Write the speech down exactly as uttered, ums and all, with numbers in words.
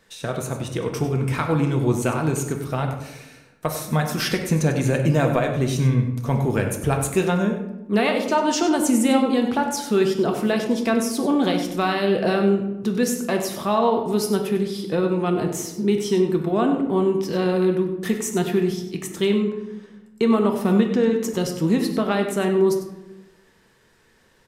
Ja, das habe ich die Autorin Caroline Rosales gefragt. Was meinst du, steckt hinter dieser innerweiblichen Konkurrenz? Platzgerangel? Naja, ich glaube schon, dass sie sehr um ihren Platz fürchten, auch vielleicht nicht ganz zu Unrecht, weil ähm, du bist als Frau, wirst natürlich irgendwann als Mädchen geboren und äh, du kriegst natürlich extrem immer noch vermittelt, dass du hilfsbereit sein musst.